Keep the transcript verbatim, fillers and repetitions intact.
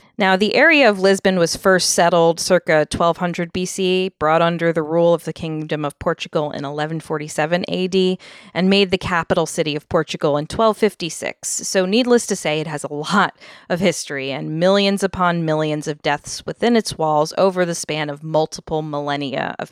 Now, the area of Lisbon was first settled circa twelve hundred B C, brought under the rule of the Kingdom of Portugal in eleven forty-seven A D, and made the capital city of Portugal in twelve fifty-six. So needless to say, it has a lot of history and millions upon millions of deaths within its walls over the span of multiple millennia of